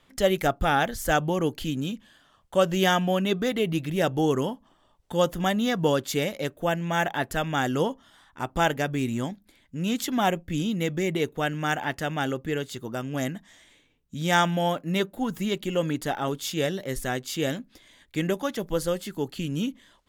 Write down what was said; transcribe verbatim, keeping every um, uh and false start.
tarik apar saa aboro okinyi, kodh yamo ne bede digri aboro, koth manie boche e kwan mar atamalo apar gabiriyo, ng'ich mar pi ne bede e kwan mar atamalo piero ochiko gang'wen, yamo ne kuthi e kilomita auchiel e saa achiel, kendo kochopo saa ochiko okinyi,